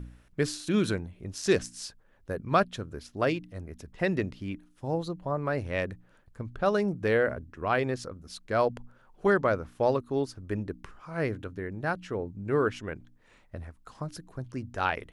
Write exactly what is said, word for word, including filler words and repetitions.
Miss Susan insists that much of this light and its attendant heat falls upon my head, compelling there a dryness of the scalp, whereby the follicles have been deprived of their natural nourishment and have consequently died.